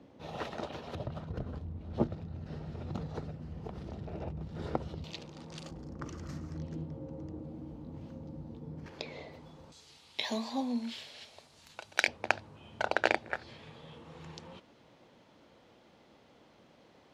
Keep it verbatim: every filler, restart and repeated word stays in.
然后